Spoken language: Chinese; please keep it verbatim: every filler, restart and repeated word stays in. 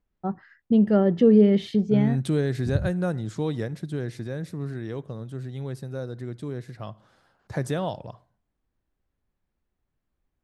那个就业时嗯，间。就业时间，哎，那你说延迟就业时间是不是也有可能就是因为现在的这个就业市场太煎熬了？